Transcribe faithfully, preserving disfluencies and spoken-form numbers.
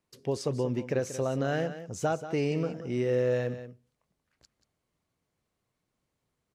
spôsobom vykreslené. Za tým je